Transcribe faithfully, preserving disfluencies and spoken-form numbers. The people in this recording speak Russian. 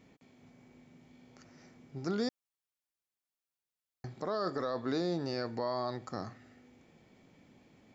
длинные фильмы про ограбление банка